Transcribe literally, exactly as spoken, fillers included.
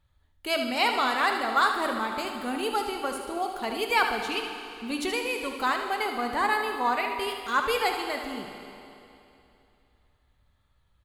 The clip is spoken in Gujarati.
કે મેં મારા નવા ઘર માટે ઘણી બધી વસ્તુઓ ખરીદ્યા પછી વીજળીની દુકાન મને વધારાની વોરંટી આપી રહી નથી.